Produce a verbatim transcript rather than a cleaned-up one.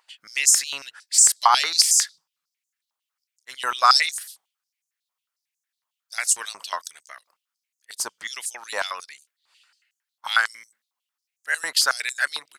missing spice in your life, that's what I'm talking about. It's a beautiful reality. I'm very excited. I mean,